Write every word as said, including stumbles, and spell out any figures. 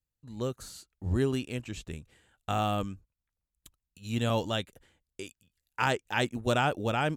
looks really interesting. Um, you know, like I, I, what I, what I'm,